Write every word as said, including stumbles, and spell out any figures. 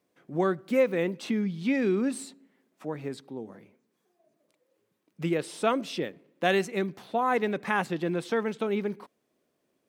were given to use for his glory. The assumption that is implied in the passage, and the servants don't even